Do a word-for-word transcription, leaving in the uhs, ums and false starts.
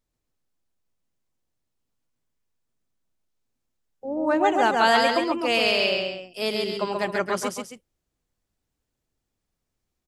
Uh, es verdad, para darle como que el, como que el propósito.